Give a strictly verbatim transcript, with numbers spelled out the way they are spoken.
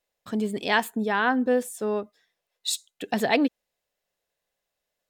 auch in diesen ersten Jahren bist, so st also eigentlich